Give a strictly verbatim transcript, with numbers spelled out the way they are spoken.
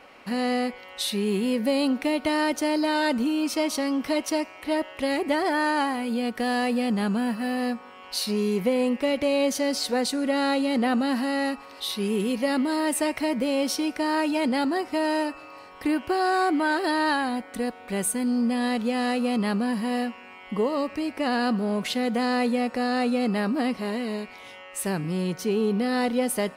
श्री वेंकटाचलाधीश शंखचक्र प्रदायकाय नमः। श्री वेंकटेश श्वशुराय नमः। श्री रमा सखदेशिकाय नमः। कृपामात्र प्रसन्नार्याय नमः। गोपिका मोक्षदायकाय नमः। समीचीनार्य